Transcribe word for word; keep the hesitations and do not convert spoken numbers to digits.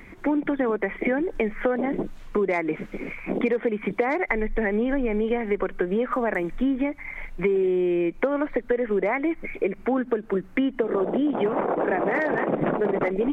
puntos de votación en zonas rurales. Quiero felicitar a nuestros amigos y amigas de Puerto Viejo, Barranquilla, de todos los sectores rurales, El Pulpo, El Pulpito, Rodillo, Granada, donde también